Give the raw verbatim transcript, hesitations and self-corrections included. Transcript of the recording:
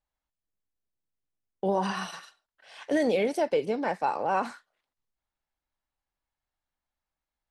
哇，那你是在北京买房了？